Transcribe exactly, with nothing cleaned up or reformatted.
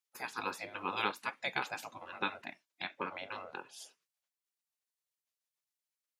gracias a las innovadoras tácticas de su comandante, Epaminondas.